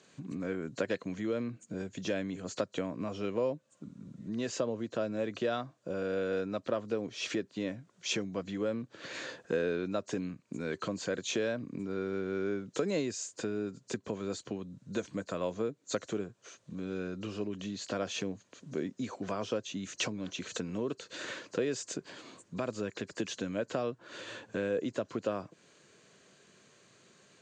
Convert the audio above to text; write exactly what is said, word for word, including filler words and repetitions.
Tak jak mówiłem, widziałem ich ostatnio na żywo. Niesamowita energia, naprawdę świetnie się bawiłem na tym koncercie. To nie jest typowy zespół death metalowy, za który dużo ludzi stara się ich uważać i wciągnąć ich w ten nurt. To jest bardzo eklektyczny metal i ta płyta